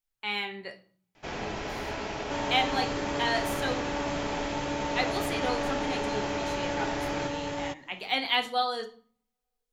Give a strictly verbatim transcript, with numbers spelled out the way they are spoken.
And and like uh, so I will say though, something I do appreciate about this movie, and I, and as well as